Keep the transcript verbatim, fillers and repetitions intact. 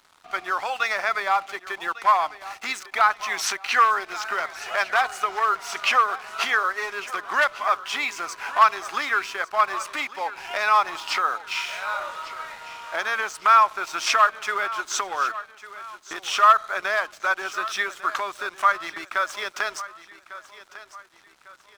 and you're holding a heavy object in your palm, he's got you secure in his grip. And that's the word secure here. It is the grip of Jesus on his leadership, on his people, and on his church. And in his mouth is a sharp two-edged sword. It's sharp and edged. That is, it's used for close-in fighting because he intends